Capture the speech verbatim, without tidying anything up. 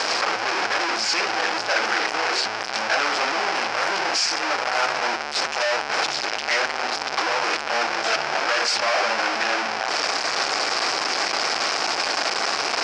They would sing it, he's got a great voice. And there was a moment, everyone sitting around him, supplied just the candles, the glowing candles, a red spot on their men.